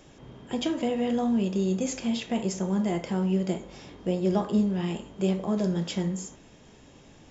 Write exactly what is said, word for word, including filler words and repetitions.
I join very very long already this cashback is the one that I tell you that when you log in right they have all the merchants